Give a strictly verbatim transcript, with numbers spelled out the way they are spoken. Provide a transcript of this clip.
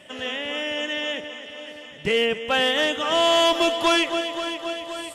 दे पैगाम कोई